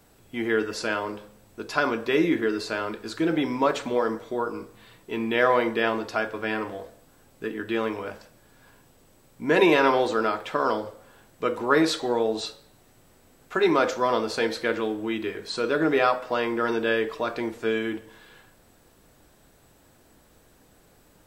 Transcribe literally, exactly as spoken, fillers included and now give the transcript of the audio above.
you hear the sound, the time of day you hear the sound is going to be much more important in narrowing down the type of animal that you're dealing with. Many animals are nocturnal, but gray squirrels pretty much run on the same schedule we do. So they're going to be out playing during the day, collecting food.